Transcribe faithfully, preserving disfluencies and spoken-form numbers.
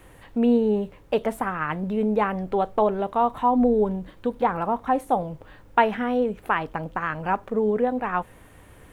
มีเอกสารยืนยันตัวตนแล้วก็ข้อมูลทุกอย่างแล้วก็ค่อยส่งไปให้ฝ่ายต่างๆรับรู้เรื่องราว